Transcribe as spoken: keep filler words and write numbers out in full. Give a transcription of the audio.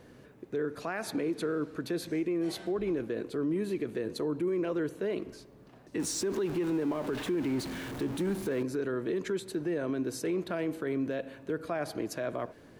Their classmates are participating in sporting events or music events or doing other things. It's simply giving them opportunities to do things that are of interest to them in the same time frame that their classmates have.